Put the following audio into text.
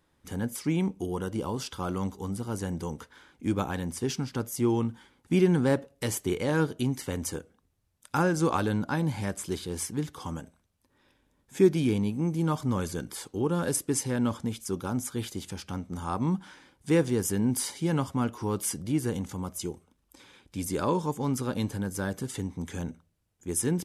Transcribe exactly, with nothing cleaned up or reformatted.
Internetstream oder die Ausstrahlung unserer Sendung über eine Zwischenstation wie den Web S D R in Twente. Also allen ein herzliches Willkommen. Für diejenigen, die noch neu sind oder es bisher noch nicht so ganz richtig verstanden haben, wer wir sind, hier nochmal kurz diese Information, die Sie auch auf unserer Internetseite finden können. Wir sind